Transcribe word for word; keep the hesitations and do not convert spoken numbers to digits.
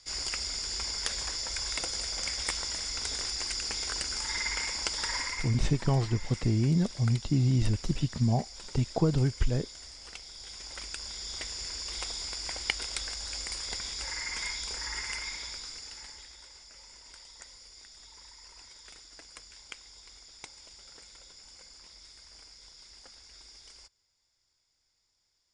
Pour une séquence de protéines, on utilise typiquement des quadruplets.